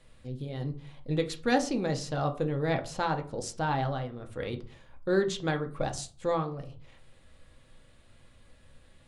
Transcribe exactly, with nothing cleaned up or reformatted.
again, and expressing myself in a rhapsodical style, I am afraid, urged my request strongly.